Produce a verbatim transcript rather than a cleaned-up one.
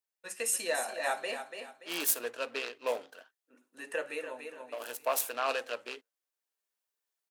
Eu esqueci, a, é a B? Isso, a letra B, lontra. Letra B, lontra. Então, a resposta final, letra B.